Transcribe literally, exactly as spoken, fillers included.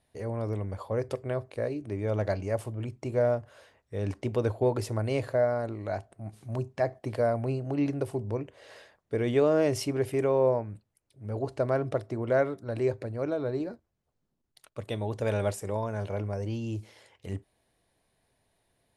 Es uno de los mejores torneos que hay debido a la calidad futbolística, el tipo de juego que se maneja, la, muy táctica, muy, muy lindo fútbol. Pero yo en sí prefiero, me gusta más en particular la Liga Española, la Liga, porque me gusta ver al Barcelona, al Real Madrid, el